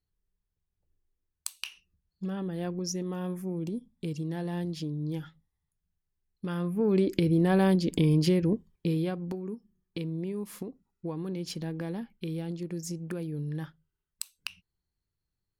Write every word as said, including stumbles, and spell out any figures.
Maama yaguze manvuuli erina langi nnya. Manvuuli erina langi enjeru, eya bbulu, emmyufu wamu ne kiragala eyanjuluziddwa yonna.